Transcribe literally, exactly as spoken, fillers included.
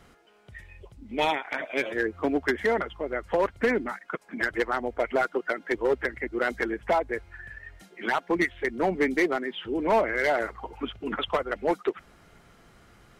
Ma eh, comunque sia una squadra forte, ma ne avevamo parlato tante volte anche durante l'estate. Il Napoli, se non vendeva nessuno, era una squadra molto